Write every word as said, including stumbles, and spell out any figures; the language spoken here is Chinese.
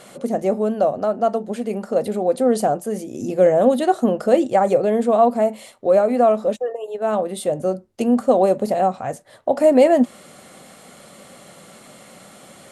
不想结婚的，那那都不是丁克，就是我就是想自己一个人，我觉得很可以呀。有的人说，OK，我要遇到了合适的另一半，我就选择丁克，我也不想要孩子，OK，没问题。